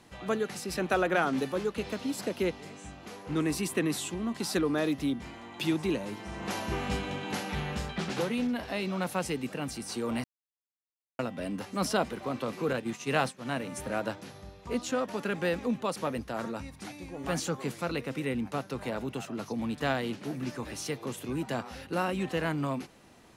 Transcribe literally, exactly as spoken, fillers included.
Voglio che si senta alla grande, voglio che capisca che non esiste nessuno che se lo meriti più di lei. Doreen è in una fase di transizione alla band. Non sa per quanto ancora riuscirà a suonare in strada e ciò potrebbe un po' spaventarla. Penso che farle capire l'impatto che ha avuto sulla comunità e il pubblico che si è costruita la aiuteranno